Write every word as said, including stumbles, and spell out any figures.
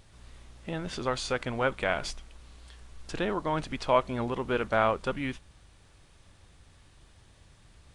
And this is our second webcast. Today we're going to be talking a little bit about W